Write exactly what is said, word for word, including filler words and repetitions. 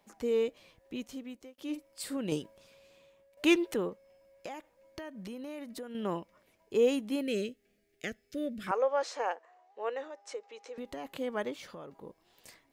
পৃথিবীতে কিচ্ছু নেই, কিন্তু একটা দিনের জন্য এই দিনে এত ভালোবাসা, মনে হচ্ছে পৃথিবীটা একেবারে স্বর্গ।